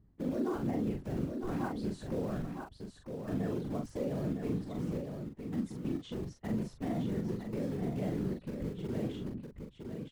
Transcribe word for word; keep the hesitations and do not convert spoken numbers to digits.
There were not many of them, perhaps a score, perhaps a score, and there was one sail and things on sail and things and speeches, and the Spaniards appeared again in the capitulation, capitulation.